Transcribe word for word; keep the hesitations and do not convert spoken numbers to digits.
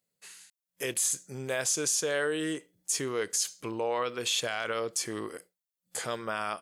it's necessary to explore the shadow, to come out